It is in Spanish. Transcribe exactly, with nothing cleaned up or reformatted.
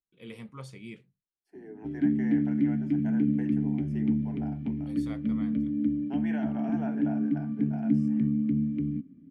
el ejemplo a seguir. Sí, uno tiene que prácticamente sacar el pecho, como decimos, por la, por la... Exactamente. No, mira, hablaba de la, de la, de la, de las,